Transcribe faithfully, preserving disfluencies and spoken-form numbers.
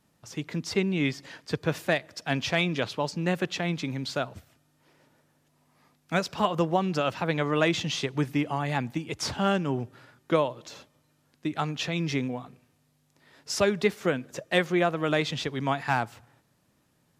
As he continues to perfect and change us whilst never changing himself. And that's part of the wonder of having a relationship with the I Am, the eternal God, the unchanging one. So different to every other relationship we might have.